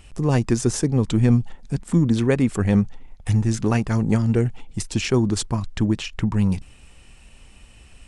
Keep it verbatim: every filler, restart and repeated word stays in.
The light is a signal to him that food is ready for him, and his light out yonder is to show the spot to which to bring it.